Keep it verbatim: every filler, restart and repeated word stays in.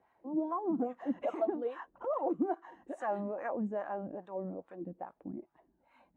Mom, lovely. Oh, so that was a, a door opened at that point.